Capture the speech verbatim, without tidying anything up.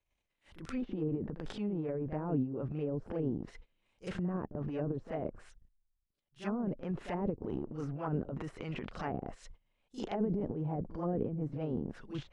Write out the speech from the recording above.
depreciated the pecuniary value of male slaves, if not of the other sex. John emphatically was one of this injured class. He evidently had blood in his veins, which